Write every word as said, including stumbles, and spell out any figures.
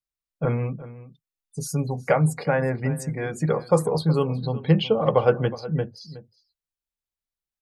Ähm, das sind so ganz kleine, winzige sieht auch fast aus wie so 'n so 'n Pinscher, aber halt mit mit